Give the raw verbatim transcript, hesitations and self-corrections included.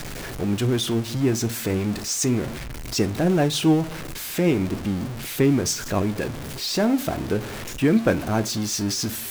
我们就会说 he is a famed singer。简单来说 famed 比 famous 高一等，相反的，原本阿基斯是